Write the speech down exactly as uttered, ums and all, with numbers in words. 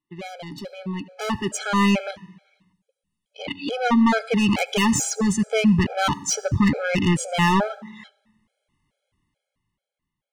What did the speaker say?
advantage. I mean, like, at the time, email marketing, I guess, was a thing, but not to the point where it is now.